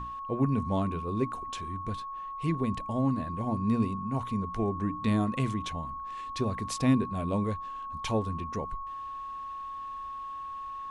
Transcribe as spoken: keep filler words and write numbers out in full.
I wouldn't have minded a lick or two, but he went on and on, nearly knocking the poor brute down every time, till I could stand it no longer and told him to drop it.